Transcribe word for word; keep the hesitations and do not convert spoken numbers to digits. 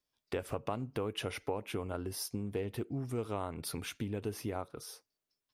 Der Verband Deutscher Sportjournalisten wählte Uwe Rahn zum Spieler des Jahres.